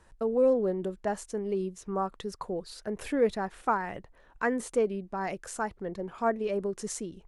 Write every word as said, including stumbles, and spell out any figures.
A whirlwind of dust and leaves marked his course, and through it I fired, unsteadied by excitement and hardly able to see.